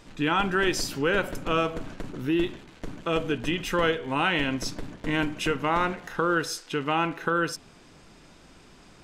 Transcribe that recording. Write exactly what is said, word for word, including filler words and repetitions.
DeAndre Swift of the of the Detroit Lions, and Javon Kearse. Javon Kearse